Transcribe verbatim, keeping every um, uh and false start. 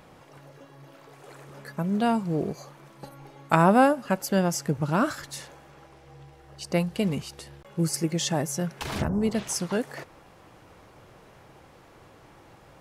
Kann da hoch. Aber hat es mir was gebracht? Ich denke nicht. Wuselige Scheiße. Dann wieder zurück.